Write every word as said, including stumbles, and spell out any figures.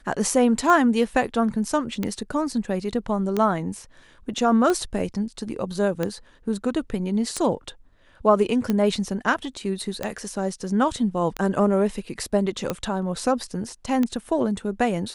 At the same time, the effect on consumption is to concentrate it upon the lines which are most patent to the observers whose good opinion is sought, while the inclinations and aptitudes whose exercise does not involve an honorific expenditure of time or substance tends to fall into abeyance